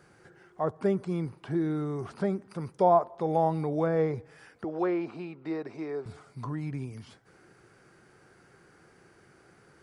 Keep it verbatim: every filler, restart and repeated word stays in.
our thinking to think some thoughts along the way, the way he did his greetings.